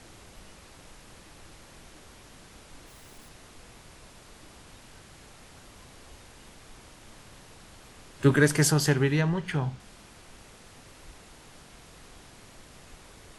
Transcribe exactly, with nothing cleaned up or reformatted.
¿Tú crees que eso serviría mucho?